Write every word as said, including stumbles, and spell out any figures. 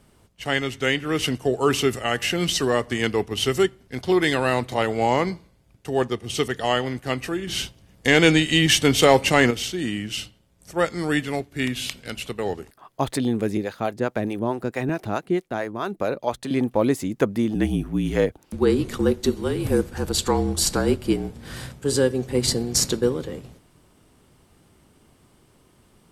China's dangerous and coercive actions throughout the Indo-Pacific, including around Taiwan, toward the Pacific Island countries, and in the East and South China Seas, threaten regional peace and stability. Australian वजीर खारजा पेनी Wong का कहना था कि Taiwan पर Australian policy तब्दील नहीं हुई है. We collectively have, have a strong stake in preserving peace and stability.